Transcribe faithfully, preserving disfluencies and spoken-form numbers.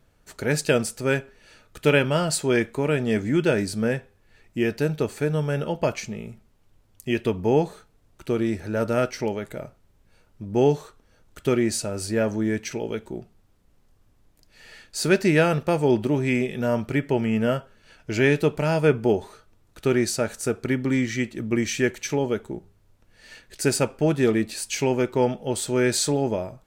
V kresťanstve, ktoré má svoje korene v judaizme, je tento fenomén opačný. Je to Boh, ktorý hľadá človeka. Boh, ktorý sa zjavuje človeku. Svätý Ján Pavol druhý. Nám pripomína, že je to práve Boh, ktorý sa chce priblížiť bližšie k človeku. Chce sa podeliť s človekom o svoje slová,